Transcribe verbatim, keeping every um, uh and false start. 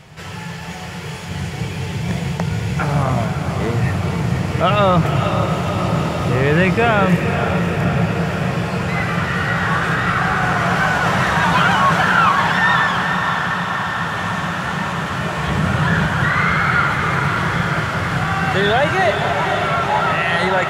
Uh-oh. Here they come. Do you like it? Yeah, you like